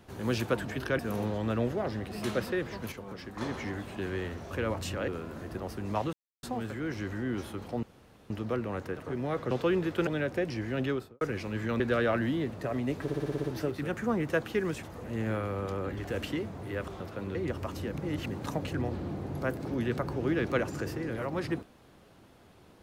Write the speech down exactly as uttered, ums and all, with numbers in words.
Et moi j'ai pas tout de suite réalisé en, en allant voir, je me dis mais qu'est-ce qui s'est passé, et puis je me suis rapproché de lui et puis j'ai vu qu'il avait, après l'avoir tiré, euh, il était dans une mare de sang. Dans mes yeux, j'ai vu se prendre deux balles dans la tête. Et moi, quand j'ai entendu une détonation dans la tête, j'ai vu un gars au sol et j'en ai vu un derrière lui et il terminait comme ça. Il était bien plus loin, il était à pied le monsieur. Et euh, il était à pied et après en train de... il est reparti à pied, mais tranquillement. Pas de coup, il n'est pas couru, il n'avait pas l'air stressé. Alors moi je l'ai